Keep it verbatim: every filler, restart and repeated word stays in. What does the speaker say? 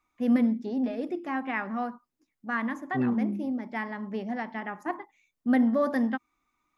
thì mình chỉ để ý tới cao trào thôi, và nó sẽ tác động đến khi mà Trà làm việc hay là Trà đọc sách á, mình vô tình trong